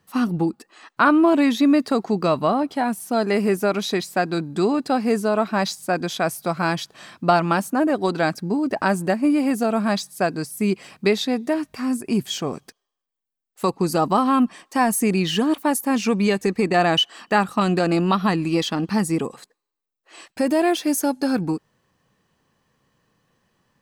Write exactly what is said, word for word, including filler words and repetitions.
موفق بود. اما رژیم توکوگاوا که از سال هزار و ششصد و دو تا هزار و هشتصد و شصت و هشت بر مسند قدرت بود، از دهه هزار و هشتصد و سی به شدت تضعیف شد. فوکوزاوا هم تأثیری ژرف از تجربیات پدرش در خاندان محلیشان پذیرفت. پدرش حسابدار بود.